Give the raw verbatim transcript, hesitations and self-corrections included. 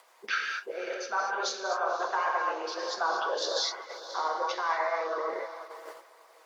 It's not just the, the families, it's not just uh, the child,